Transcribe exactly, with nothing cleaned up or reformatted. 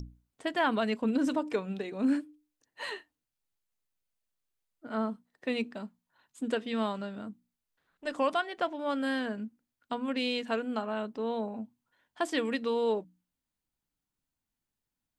최대한 많이 걷는 수밖에 없는데 이거는. 아, 그니까. 진짜 비만 안 오면. 근데 걸어 다니다 보면은 아무리 다른 나라여도 사실 우리도